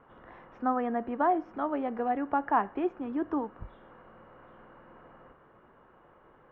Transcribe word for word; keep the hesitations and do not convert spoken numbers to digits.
Снова я напиваюсь, снова я говорю пока. Песня YouTube.